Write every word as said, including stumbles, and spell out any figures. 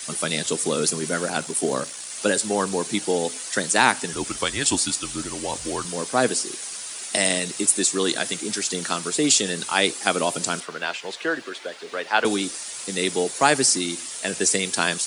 on financial flows than we've ever had before. But as more and more people transact in an open financial system, they're going to want more and more privacy. And it's this really, I think, interesting conversation. And I have it oftentimes from a national security perspective, right? How do we enable privacy and at the same time